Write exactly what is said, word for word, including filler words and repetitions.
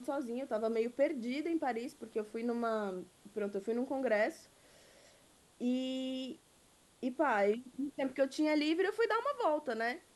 sozinha, eu tava meio perdida em Paris, porque eu fui numa... Pronto, eu fui num congresso e... E pá, e no tempo que eu tinha livre, eu fui dar uma volta, né?